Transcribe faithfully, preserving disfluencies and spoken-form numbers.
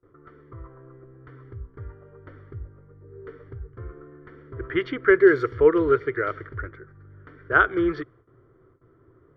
The P E C H printer is a photolithographic printer. That means